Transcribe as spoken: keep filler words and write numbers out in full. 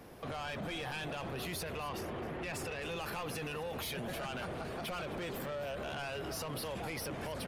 Guy, put your hand up. As you said last yesterday, it looked like I was in an auction trying to trying to bid for uh, some sort of piece of pottery.